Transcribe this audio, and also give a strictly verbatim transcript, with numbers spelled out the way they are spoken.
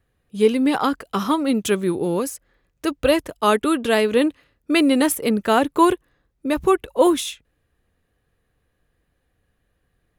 ییٚلہ مےٚ اکھ اہم انٹرویو اوس تہٕ پریتھ آٹو ڈرایورن مےٚ ننس انکار کوٚر، مےٚ پھوٚٹ اوٚش۔